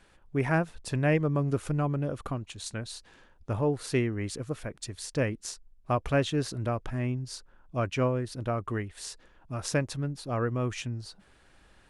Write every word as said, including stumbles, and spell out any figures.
We have, to name among the phenomena of consciousness, the whole series of affective states, our pleasures and our pains, our joys and our griefs, our sentiments, our emotions,